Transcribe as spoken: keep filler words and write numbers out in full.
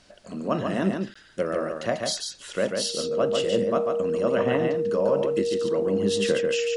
On one hand, there are attacks, threats, and bloodshed, but on the other hand, God is growing his church.